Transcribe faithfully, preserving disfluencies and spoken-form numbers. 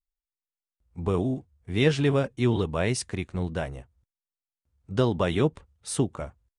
«Бу!» — вежливо и улыбаясь крикнул Даня. «Долбоёб, сука!»